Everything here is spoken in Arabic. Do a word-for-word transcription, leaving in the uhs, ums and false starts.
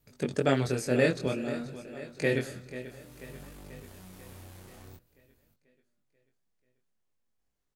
انت بتتابع مسلسلات ولا كارف؟